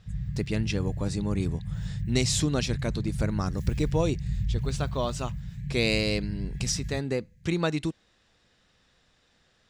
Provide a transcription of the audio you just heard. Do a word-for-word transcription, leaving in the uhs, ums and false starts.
piangevo, quasi morivo. Nessuno ha cercato di fermarlo, perché poi c'è questa cosa che, che si tende prima di tutto